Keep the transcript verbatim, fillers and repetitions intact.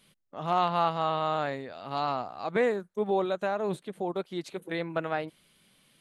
हाँ हाँ हाँ हाँ हाँ, अबे तू बोल रहा था यार उसकी फोटो खींच के फ्रेम बनवाएंगे।